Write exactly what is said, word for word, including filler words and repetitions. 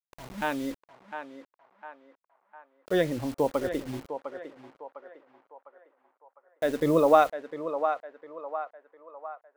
ท่านี้ท่านี้ท่านี้ก็ยังเห็นทำตัวปกติมีตัวปกติมีตัวปกติมีตัวปกติมีตัวปกติใครจะไปรู้แล้วว่าใครจะไปรู้แล้วว่าใครจะไปรู้แล้วว่าใครจะไปรู้แล้วว่า